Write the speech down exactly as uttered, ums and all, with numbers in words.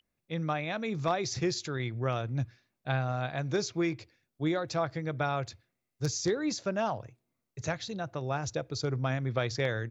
in Miami Vice history run. Uh, and this week, we are talking about the series finale. It's actually not the last episode of Miami Vice aired.